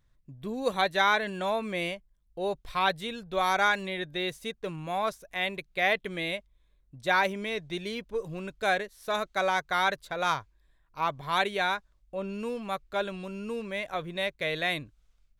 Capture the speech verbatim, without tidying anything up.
दू हजार नओमे, ओ फाजिल द्वारा निर्देशित मॉस एण्ड कैटमे, जाहिमे दिलीप हुनकर सह कलाकार छलाह, आ भार्या ओन्नु मक्कल मुन्नुमे अभिनय कयलनि।